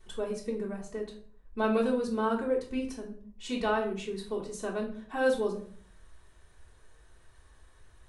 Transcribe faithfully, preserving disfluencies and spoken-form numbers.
where his finger rested. My mother was Margaret Beeton. She died when she was forty-seven. Hers wasn't.